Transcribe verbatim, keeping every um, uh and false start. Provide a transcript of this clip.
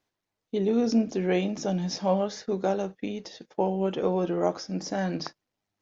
He loosened the reins on his horse, who galloped forward over the rocks and sand.